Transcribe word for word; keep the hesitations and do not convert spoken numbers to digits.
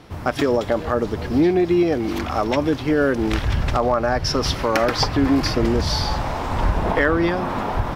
I feel like I'm part of the community and I love it here, and I want access for our students in this area.